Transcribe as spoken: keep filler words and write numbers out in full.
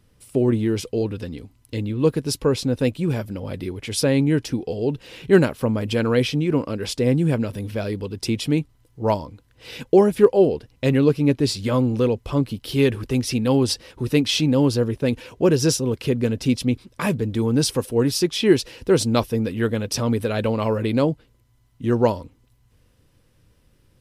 forty years older than you. And you look at this person and think, you have no idea what you're saying. You're too old. You're not from my generation. You don't understand. You have nothing valuable to teach me. Wrong. Or if you're old and you're looking at this young little punky kid who thinks he knows, who thinks she knows everything. What is this little kid going to teach me? I've been doing this for forty-six years. There's nothing that you're going to tell me that I don't already know. You're wrong.